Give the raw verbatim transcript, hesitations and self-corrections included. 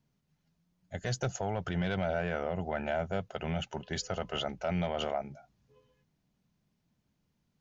Aquesta fou la primera medalla d'or guanyada per un esportista representant Nova Zelanda.